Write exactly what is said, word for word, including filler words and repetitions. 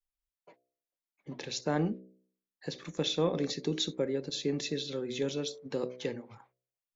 Mentrestant, és professor a l'Institut Superior de Ciències Religioses de Gènova.